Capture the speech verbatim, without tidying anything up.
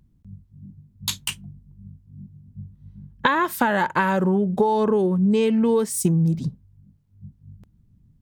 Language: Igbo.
A fara arụgoro n'elu osimiri.